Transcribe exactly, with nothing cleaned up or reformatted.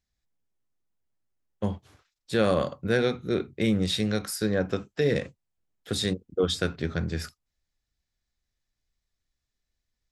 あ、じゃあ、大学院に進学するにあたって、都心に移動したっていう感じですか？